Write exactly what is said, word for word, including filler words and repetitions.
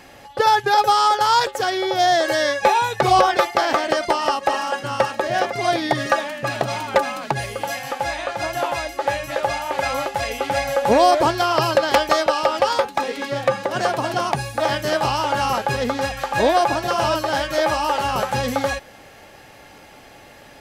वाला चाहिए रे कौन कह रे बाबा ना दे कोई ओ भला लेने वाला चाहिए अरे भला लेने वाला चाहिए ओ भला लेने वाला चाहिए।